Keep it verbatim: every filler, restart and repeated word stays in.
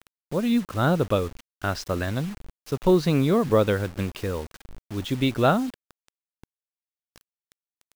"What are you glad about?" asked Olenin. "Supposing your brother had been killed, would you be glad?"